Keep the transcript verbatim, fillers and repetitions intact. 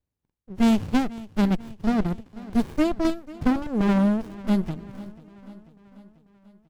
They hit and exploded, disabling two Loyal engines.